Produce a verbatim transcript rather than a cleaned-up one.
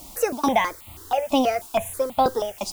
Once you've done that, everything else is simple play.